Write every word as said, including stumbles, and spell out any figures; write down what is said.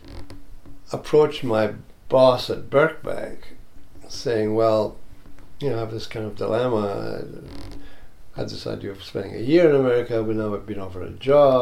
approached my boss at Birkbank saying, well, you know, I have this kind of dilemma. I had this idea of spending a year in America, but now I've been offered a job.